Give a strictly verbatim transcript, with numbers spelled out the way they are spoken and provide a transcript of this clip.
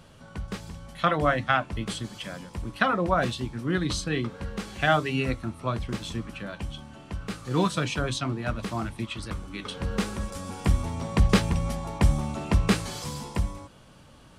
Cutaway Heartbeat Supercharger. We cut it away so you can really see how the air can flow through the superchargers. It also shows some of the other finer features that we'll get to.